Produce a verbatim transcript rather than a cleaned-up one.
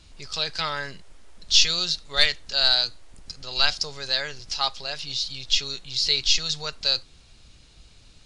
you click on choose right at uh, the left over there, the top left. You you choose. You say choose what the